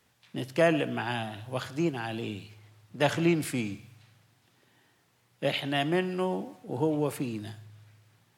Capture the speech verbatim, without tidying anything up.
نتكلم معاه، واخدين عليه، داخلين فيه، احنا منه وهو فينا.